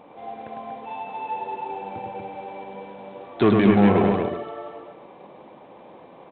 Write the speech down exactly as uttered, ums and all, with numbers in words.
Тоби Морроу.